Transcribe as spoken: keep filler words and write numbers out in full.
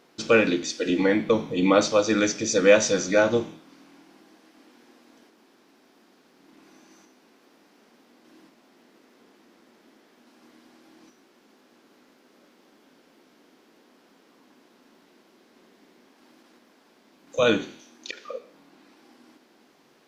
para el experimento y más fácil es que se vea sesgado. ¿Cuál?